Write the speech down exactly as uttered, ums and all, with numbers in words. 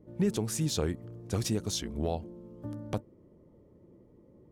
呢一種思緒就好似一個漩渦。